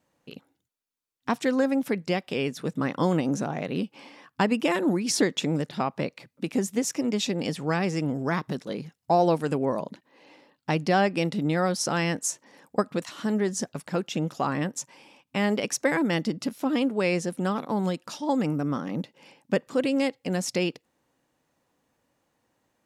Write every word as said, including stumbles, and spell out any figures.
After living for decades with my own anxiety, I began researching the topic because this condition is rising rapidly all over the world. I dug into neuroscience, worked with hundreds of coaching clients, and experimented to find ways of not only calming the mind, but putting it in a state